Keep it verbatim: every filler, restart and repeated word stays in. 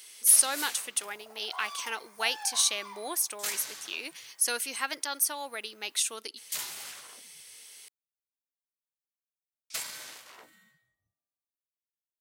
so much for joining me. I cannot wait to share more stories with you. So if you haven't done so already, make sure that you...